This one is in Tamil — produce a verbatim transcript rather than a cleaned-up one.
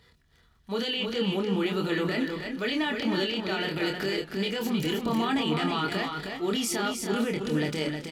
முதலீட்டு முன்மொழிவுகளுடன் வெளிநாட்டு முதலீட்டாளர்களுக்கு மிகவும் விருப்பமான இடமாக ஒடிசா உருவெடுத்துள்ளது.